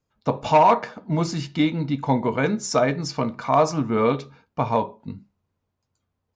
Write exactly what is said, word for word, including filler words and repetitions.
Der Park muss sich gegen die Konkurrenz seitens von Castle World behaupten.